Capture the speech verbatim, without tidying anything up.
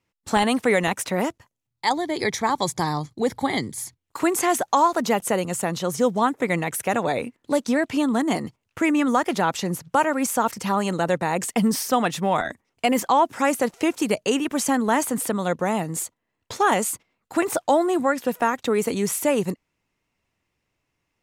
Planning for your next trip? Elevate your travel style with Quince. Quince has all the jet-setting essentials you'll want for your next getaway, like European linen, premium luggage options, buttery soft Italian leather bags, and so much more. And is all priced at fifty to eighty percent less than similar brands. Plus, Quince only works with factories that use safe and